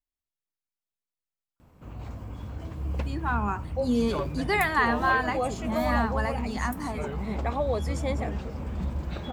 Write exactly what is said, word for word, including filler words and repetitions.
地方了，你一个人来吗？来几天呀？我来给你安排。然后我最先想。